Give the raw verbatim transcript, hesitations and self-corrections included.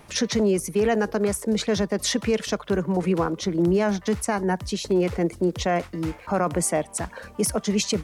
Przyczyn jest wiele, natomiast myślę, że te trzy pierwsze, o których mówiłam, czyli miażdżyca, nadciśnienie tętnicze i choroby serca. Jest oczywiście